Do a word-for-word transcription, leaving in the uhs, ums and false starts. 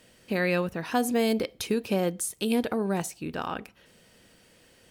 Terrio with her husband, two kids, and a rescue dog.